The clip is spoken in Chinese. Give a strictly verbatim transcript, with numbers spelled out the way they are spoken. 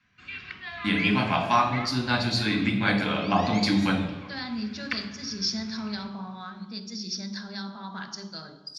也没办法发工资，那就是另外一个劳动纠纷了。对啊，你就得自己先掏腰包啊，你得自己先掏腰包把这个